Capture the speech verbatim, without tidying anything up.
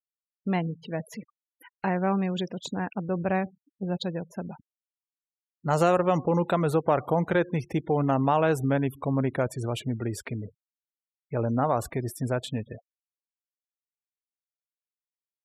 meniť veci. A je veľmi užitočné a dobré začať od seba. Na záver vám ponúkame zo pár konkrétnych tipov na malé zmeny v komunikácii s vašimi blízkymi. Je len na vás, kedy s tým začnete.